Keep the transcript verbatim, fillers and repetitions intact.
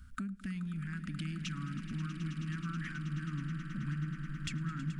Good thing you had the gauge on, or would never have known when to run.